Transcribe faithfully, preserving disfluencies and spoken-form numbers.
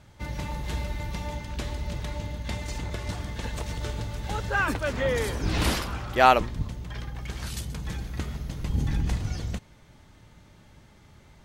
What's happened here? Got him.